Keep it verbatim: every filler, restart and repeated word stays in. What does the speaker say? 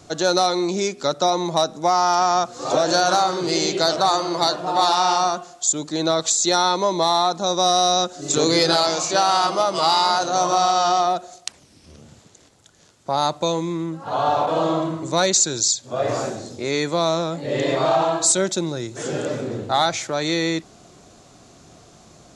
स्वजनं हि कथं हत्वा स्वजनं हि कथं हत्वा सुखिनः स्याम माधव सुखिनः स्याम Madhav. Papam, Papam vices, vices. Eva, Eva certainly, certainly. Ashrayet